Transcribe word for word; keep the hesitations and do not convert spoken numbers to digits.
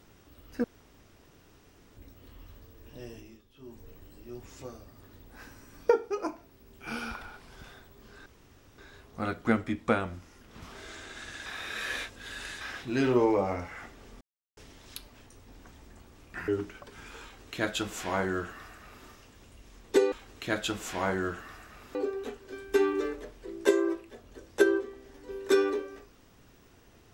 Hey, YouTube, yo far. What a grumpy bum. Little uh catch a fire. Catch a fire.